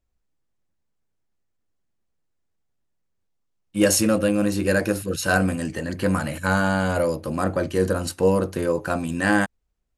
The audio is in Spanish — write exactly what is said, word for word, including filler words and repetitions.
Y así no tengo ni siquiera que esforzarme en el tener que manejar o tomar cualquier transporte o caminar.